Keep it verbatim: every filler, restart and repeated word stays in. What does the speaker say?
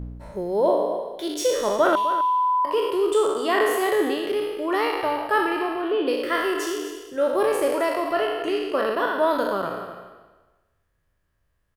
हो କିଛି ହବ କିନ୍ତୁ ଯୋଉ ଇଆଡୁ ସିଆଡୁ ଲିଙ୍କରେ ପୁଳାଏ ଟଙ୍କା ମିଳିବ ବୋଲି ଲେଖା ହେଇଛି ଲୋଭରେ ସେଗୁଡାକ ଉପରେ କ୍ଲିକ୍ କରିବା ବନ୍ଦ କର।